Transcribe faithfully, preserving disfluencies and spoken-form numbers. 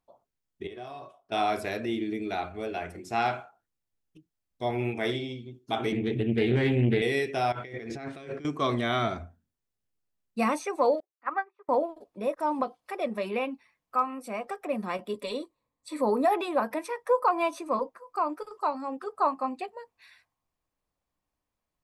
Để đó ta sẽ đi liên lạc với lại cảnh sát, con phải bật định vị định vị lên để ta kêu cảnh sát tới cứu con nha. Dạ sư phụ, cảm ơn sư phụ. Để con bật cái định vị lên, con sẽ cất cái điện thoại kỹ kỹ. Sư phụ nhớ đi gọi cảnh sát cứu con nghe sư phụ, cứu con, cứu con không cứu con con chết mất.